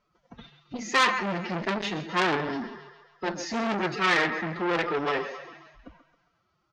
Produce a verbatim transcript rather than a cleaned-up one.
He sat in the convention parliament, but soon retired from political life.